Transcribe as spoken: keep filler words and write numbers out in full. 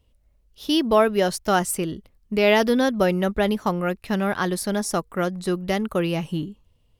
সি বৰ ব্যস্ত আছিল ডেৰাডুনত বন্যপ্ৰাণী সংৰক্ষণৰ আলোচনাচক্ৰত যোগদান কৰি আহি